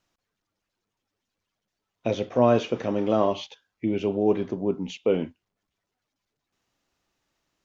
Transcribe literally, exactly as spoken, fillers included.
As a prize for coming last, he was awarded the wooden spoon.